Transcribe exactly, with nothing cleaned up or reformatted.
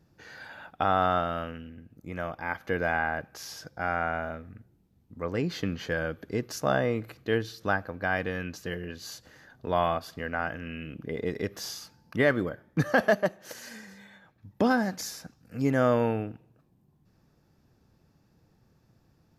Um, you know, after that um, relationship, it's like there's lack of guidance, there's loss, you're not in, it, it's, you're everywhere. But, you know,